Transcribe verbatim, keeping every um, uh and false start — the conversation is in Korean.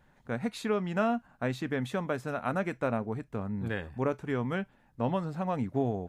그러니까 핵실험이나 아이씨비엠 시험 발사는 안 하겠다라고 했던 네. 모라토리엄을 넘어선 상황이고